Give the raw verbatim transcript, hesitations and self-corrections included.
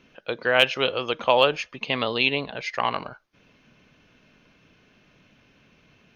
a graduate of the college, became a leading astronomer.